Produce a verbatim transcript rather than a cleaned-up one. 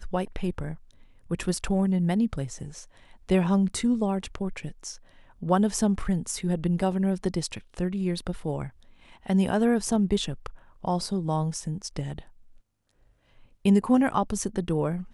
white paper, which was torn in many places, there hung two large portraits, one of some prince who had been governor of the district thirty years before, and the other of some bishop, also long since dead. In the corner opposite the door,